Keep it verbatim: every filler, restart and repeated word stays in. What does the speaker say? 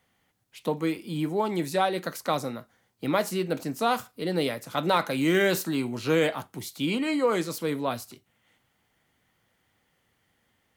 чтобы его не взяли, как сказано, и мать сидит на птенцах или на яйцах. Однако, если уже отпустили ее из-за своей власти,